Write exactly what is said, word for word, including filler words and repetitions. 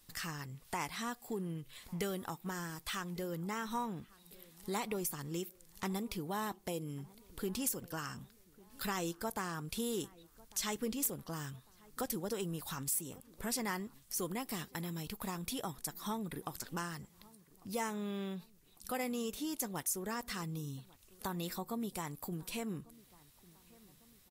อาคารแต่ถ้าคุณเดินออกมาทางเดินหน้าห้องและโดยสารลิฟต์อันนั้นถือว่าเป็นพื้นที่ส่วนกลางใครก็ตามที่ใช้พื้นที่ส่วนกลางก็ถือว่าตัวเองมีความเสี่ยงเพราะฉะนั้นสวมหน้ากากอนามัยทุกครั้งที่ออกจากห้องหรือออกจากบ้านอย่างกรณีที่จังหวัดสุราษฎร์ธานีตอนนี้เขาก็มีการคุมเข้ม